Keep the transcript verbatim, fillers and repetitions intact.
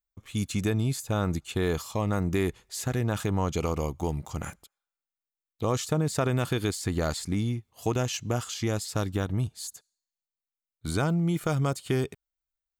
پیچیده نیستند که خواننده سرنخ ماجرا را گم کند. داشتن سرنخ قصه اصلی خودش بخشی از سرگرمی است. زن می‌فهمد که